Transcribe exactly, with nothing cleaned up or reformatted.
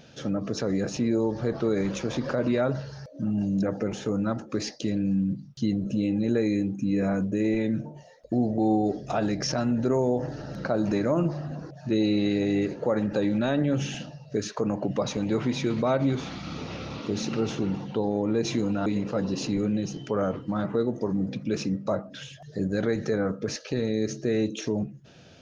La persona pues había sido objeto de hecho sicarial. La persona pues quien, quien tiene la identidad de Hugo Alexandro Calderón, de cuarenta y un años, pues con ocupación de oficios varios, pues resultó lesionado y fallecido en este, por arma de fuego por múltiples impactos. Es de reiterar pues que este hecho